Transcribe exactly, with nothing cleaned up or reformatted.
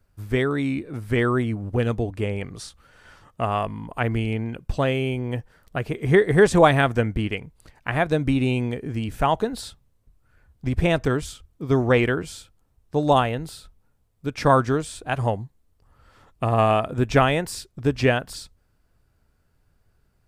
very, very winnable games. Um, I mean, playing, like, here, here's who I have them beating. I have them beating the Falcons, the Panthers, the Raiders, the Lions, the Chargers at home, uh, the Giants, the Jets,